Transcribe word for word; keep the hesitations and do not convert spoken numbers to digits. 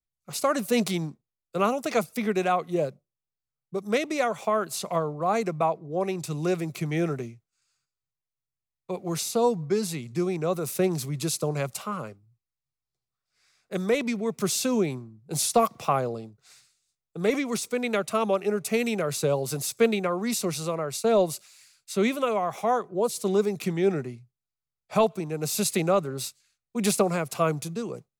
I started thinking, and I don't think I've figured it out yet, but maybe our hearts are right about wanting to live in community, but we're so busy doing other things we just don't have time. And maybe we're pursuing and stockpiling. And maybe we're spending our time on entertaining ourselves and spending our resources on ourselves. So even though our heart wants to live in community, helping and assisting others, we just don't have time to do it.